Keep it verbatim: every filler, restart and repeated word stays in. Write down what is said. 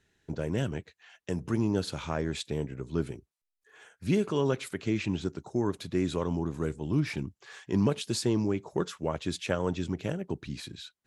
and dynamic and bringing us a higher standard of living. Vehicle electrification is at the core of today's automotive revolution in much the same way quartz watches challenges mechanical pieces.